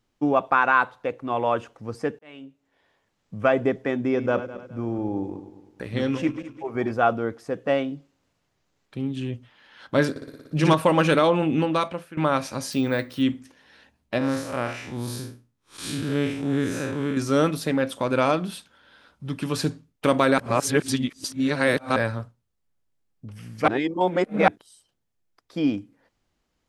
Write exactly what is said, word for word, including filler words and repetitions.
do aparato tecnológico que você tem, vai depender da, do, do tipo de pulverizador que você tem. Entendi. Mas, de uma forma geral, não, não dá para afirmar assim, né, que é, pulverizando cem metros quadrados do que você trabalhar na superfície a terra. Vai momentos que